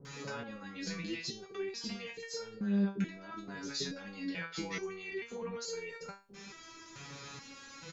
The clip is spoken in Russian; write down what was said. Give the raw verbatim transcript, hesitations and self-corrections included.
Ранено незамедлительно провести неофициальное пленарное заседание для обсуждения реформы Совета.